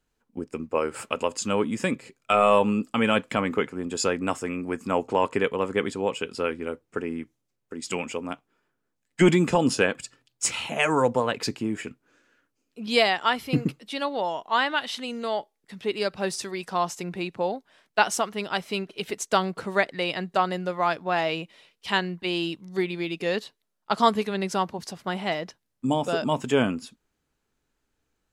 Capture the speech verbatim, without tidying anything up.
with them both. I'd love to know what you think. Um, I mean, I'd come in quickly and just say nothing with Noel Clarke in it will ever get me to watch it. So, you know, pretty pretty staunch on that. Good in concept, terrible execution. Yeah, I think, do you know what? I'm actually not completely opposed to recasting people. That's something I think, if it's done correctly and done in the right way, can be really, really good. I can't think of an example off the top of my head. Martha but... Martha Jones.